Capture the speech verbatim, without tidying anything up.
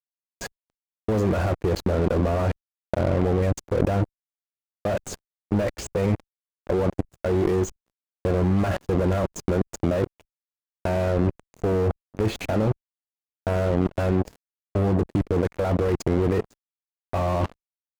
It wasn't the happiest moment of my life um, when we had to put it down. But the next thing I want to tell you is we have a massive announcement to make um, for this channel, um, and all the people that are collaborating with it are